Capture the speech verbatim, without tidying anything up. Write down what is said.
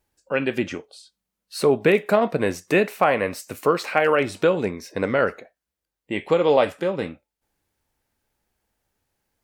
or individuals. So big companies did finance the first high-rise buildings in America. The Equitable Life building